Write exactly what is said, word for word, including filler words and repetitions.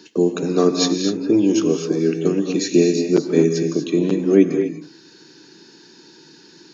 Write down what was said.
Okay, now this isn't unusual for you. Turning his gaze to the page and continuing reading.